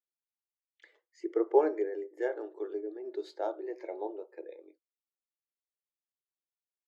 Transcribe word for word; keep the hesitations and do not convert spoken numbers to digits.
Si propone di realizzare un collegamento stabile tra mondo accademico